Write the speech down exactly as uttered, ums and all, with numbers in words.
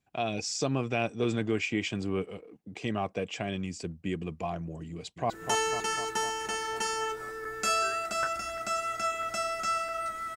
Uh, some of that, those negotiations w uh, came out that China needs to be able to buy more U S products.